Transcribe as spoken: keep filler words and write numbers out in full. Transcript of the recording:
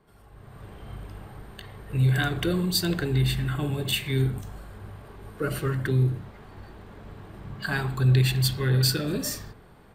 and you have terms and condition, how much you prefer to have conditions for your service.